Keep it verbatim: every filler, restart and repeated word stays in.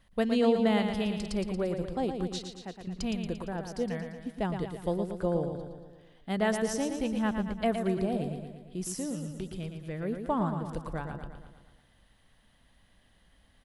When the old man came to take away the plate which had contained the crab's dinner, he found it full of gold. And as the same thing happened every day, he soon became very fond of the crab.